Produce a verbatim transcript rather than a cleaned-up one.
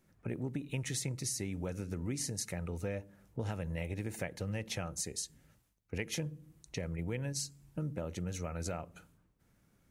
but it will be interesting to see whether the recent scandal there will have a negative effect on their chances. Prediction: Germany winners and Belgium as runners-up.